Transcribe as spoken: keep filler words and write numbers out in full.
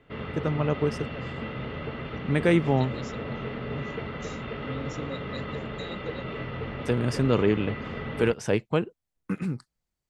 ¿Qué tan mala puede ser? Me caí, po. Terminó siendo horrible. Pero, ¿sabéis cuál?